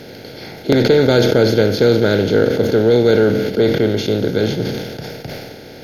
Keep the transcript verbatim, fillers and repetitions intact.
He became vice president sales manager of the Rollwedder bakery machine division.